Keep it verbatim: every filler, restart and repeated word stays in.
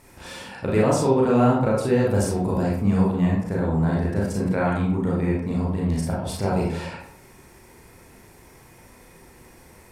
Věla Svobodová pracuje ve zvukové knihovně, kterou najdete v centrální budově knihovny města Ostravy.